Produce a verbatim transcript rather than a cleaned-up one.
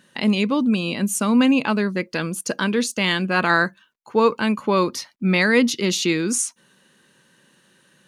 enabled me and so many other victims to understand that our quote unquote marriage issues